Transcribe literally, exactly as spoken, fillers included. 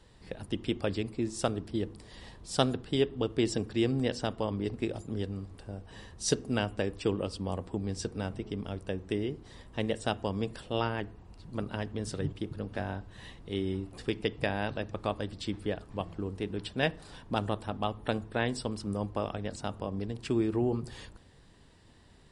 អតិភិបរបស់យើងគឺសន្តិភាពសន្តិភាពបើពេលសង្គ្រាមអ្នកសារព័ត៌មានគឺអត់មានថាសិទ្ធិណាទៅចូលអសមរភូមិមានសិទ្ធិណាទេគេមិនឲ្យទៅទេហើយអ្នកសារព័ត៌មានខ្លាចมันអាចមានសេរីភាពក្នុងការអីធ្វើកិច្ចការដែលប្រកបដោយវិជ្ជាជីវៈរបស់ខ្លួនទេដូច្នេះបានរដ្ឋាភិបាលប្រឹងប្រែងសូមសំណូមពរឲ្យអ្នកសារព័ត៌មានជួយរួម